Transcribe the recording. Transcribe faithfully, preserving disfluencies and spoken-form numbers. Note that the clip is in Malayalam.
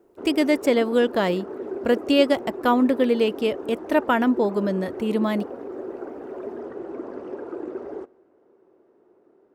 വ്യക്തിഗത ചെലവുകൾക്കായി പ്രത്യേക അക്കൗണ്ടുകളിലേക്ക് എത്ര പണം പോകുമെന്ന് തീരുമാനിക്കുക.